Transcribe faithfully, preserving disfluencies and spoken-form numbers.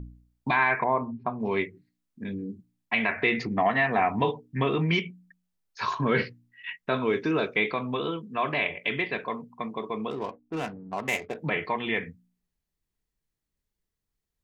ba con, xong rồi ừ, anh đặt tên chúng nó nhá là mốc mỡ mít. Xong rồi xong rồi tức là cái con mỡ nó đẻ, em biết là con con con con mỡ rồi, tức là nó đẻ tận bảy con liền.